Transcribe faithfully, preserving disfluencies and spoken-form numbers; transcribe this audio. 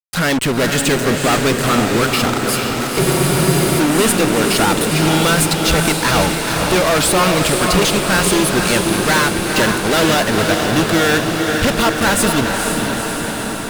Time to register for BroadwayCon workshops. The list of workshops, you must check it out. There are song interpretation classes with Anthony Rapp, Jen Colella, and Rebecca Luker, hip-hop classes with